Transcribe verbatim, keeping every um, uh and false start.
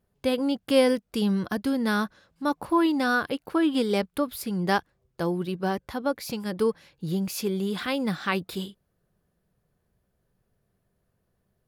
Technical team ꯑꯗꯨꯅ ꯃꯈꯣꯏꯅ ꯑꯩꯈꯣꯏꯒꯤ ꯂꯦꯞꯇꯣꯞꯁꯤꯡꯗ ꯇꯧꯔꯤꯕ ꯊꯕꯛꯁꯤꯡ ꯑꯗꯨ ꯌꯦꯡꯁꯤꯜꯂꯤ ꯍꯥꯏꯅ ꯍꯥꯏꯈꯤ꯫